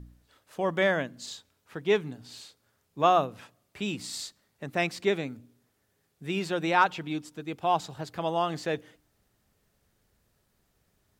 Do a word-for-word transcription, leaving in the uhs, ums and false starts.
forbearance, forgiveness, love, peace, and thanksgiving. These are the attributes that the apostle has come along and said,